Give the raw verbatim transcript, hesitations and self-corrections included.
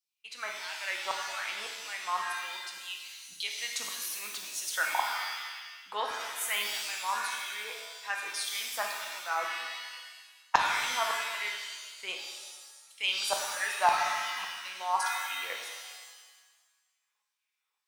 to my dad that I don't want any of my mom's gold to be gifted to my soon-to-be sister-in-law. Gold is saying that my mom's jewelry has extreme sentimental value. I already have limited th- things of hers that have been lost for years.